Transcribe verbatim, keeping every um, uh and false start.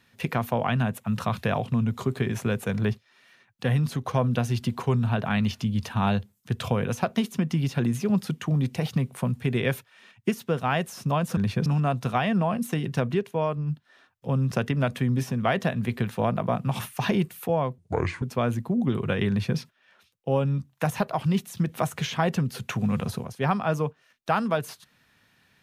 P K V-Einheitsantrag, der auch nur eine Krücke ist letztendlich, dahin zu kommen, dass ich die Kunden halt eigentlich digital betreue. Das hat nichts mit Digitalisierung zu tun. Die Technik von P D F ist bereits neunzehnhundertdreiundneunzig etabliert worden und seitdem natürlich ein bisschen weiterentwickelt worden, aber noch weit vor beispielsweise Google oder ähnliches. Und das hat auch nichts mit was Gescheitem zu tun oder sowas. Wir haben also dann, weil es